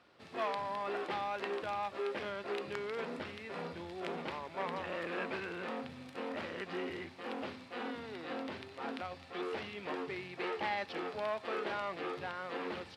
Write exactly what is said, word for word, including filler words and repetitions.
All, all the doctors and nurses do, mama. Terrible headache. Mm, I love to see my baby as she walk along down the street.